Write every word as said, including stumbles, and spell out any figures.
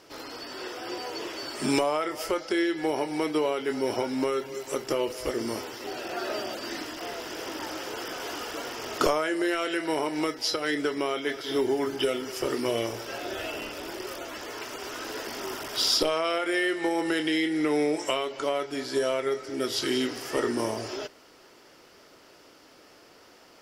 मार्फत मोहम्मद वाले मोहम्मद अता फरमा। कायम आले मोहम्मद साइंद मालिक ज़ुहूर जल फरमा। सारे मोमिनीन नू आका दी ज़ियारत नसीब फरमा।